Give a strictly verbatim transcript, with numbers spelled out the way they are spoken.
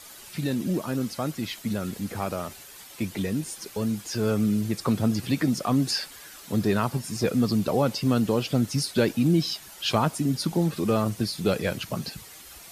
vielen U einundzwanzig Spielern im Kader geglänzt und ähm, jetzt kommt Hansi Flick ins Amt und der Nachwuchs ist ja immer so ein Dauerthema in Deutschland. Siehst du da ähnlich schwarz in die Zukunft oder bist du da eher entspannt?